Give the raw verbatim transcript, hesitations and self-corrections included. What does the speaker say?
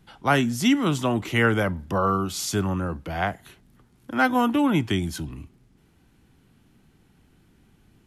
Like, zebras don't care that birds sit on their back. They're not going to do anything to me.